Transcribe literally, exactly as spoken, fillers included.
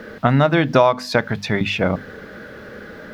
Another Dog Secretary show.